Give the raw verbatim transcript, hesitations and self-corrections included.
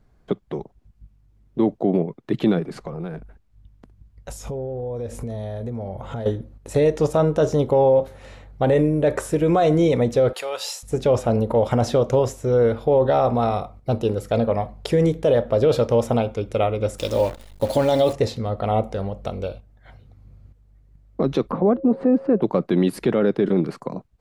ちょっと、どうこうもできないですからね。そうですね。でも、はい。生徒さんたちにこう、まあ、連絡する前に、まあ、一応教室長さんにこう話を通す方が、まあ、なんていうんですかね、この、急に言ったらやっぱ上司を通さないと言ったらあれですけど、こう混乱が起きてしまうかなって思ったんで、あ、じゃあ、代わりの先生とかって見つけられてるんですか？